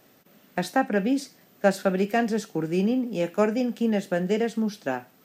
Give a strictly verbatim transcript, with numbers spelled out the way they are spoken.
Està previst que els fabricants es coordinin i acordin quines banderes mostrar.